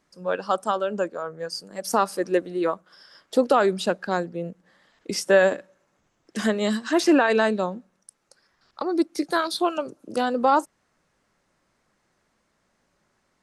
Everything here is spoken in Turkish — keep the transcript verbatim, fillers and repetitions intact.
Bu arada hatalarını da görmüyorsun. Hepsi affedilebiliyor. Çok daha yumuşak kalbin. İşte hani her şey lay lay lom. Ama bittikten sonra yani bazı